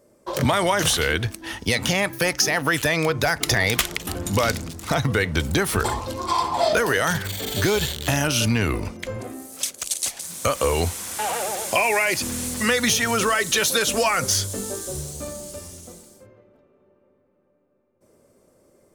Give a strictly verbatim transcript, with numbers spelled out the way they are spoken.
My wife said, "You can't fix everything with duct tape." But I beg to differ. There we are. Good as new. Uh-oh. All right. Maybe she was right just this once.